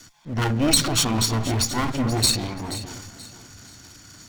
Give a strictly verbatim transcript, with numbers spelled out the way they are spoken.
Dal disco sono stati estratti due singoli.